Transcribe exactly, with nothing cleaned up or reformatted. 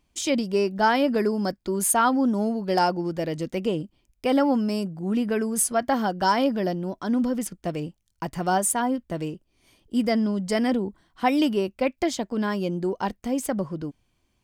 ಮನುಷ್ಯರಿಗೆ ಗಾಯಗಳು ಮತ್ತು ಸಾವು-ನೋವುಗಳಾಗುವುದರ ಜೊತೆಗೆ, ಕೆಲವೊಮ್ಮೆ ಗೂಳಿಗಳೂ ಸ್ವತಃ ಗಾಯಗಳನ್ನು ಅನುಭವಿಸುತ್ತವೆ ಅಥವಾ ಸಾಯುತ್ತವೆ; ಇದನ್ನು ಜನರು ಹಳ್ಳಿಗೆ ಕೆಟ್ಟ ಶಕುನ ಎಂದು ಅರ್ಥೈಸಬಹುದು.